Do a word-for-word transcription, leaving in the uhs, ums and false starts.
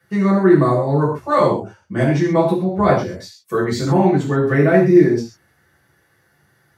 Working on a remodel, or a pro managing multiple projects, Ferguson Home is where great ideas